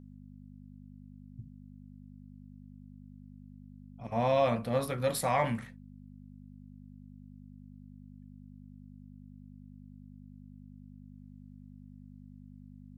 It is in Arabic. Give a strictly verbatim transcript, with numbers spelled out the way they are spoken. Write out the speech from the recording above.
اه انت قصدك درس عمرو.